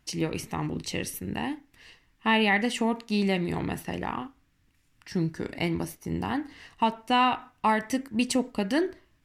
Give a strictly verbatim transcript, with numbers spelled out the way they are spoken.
geçiliyor İstanbul içerisinde. Her yerde şort giyilemiyor mesela. Çünkü en basitinden. Hatta artık birçok kadın